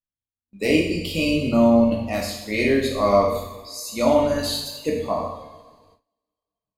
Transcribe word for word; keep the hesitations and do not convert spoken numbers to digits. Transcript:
They became known as creators of Zionist hip hop.